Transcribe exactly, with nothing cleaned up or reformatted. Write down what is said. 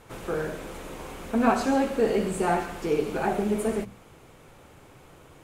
for, I'm not sure like the exact date, but I think it's like a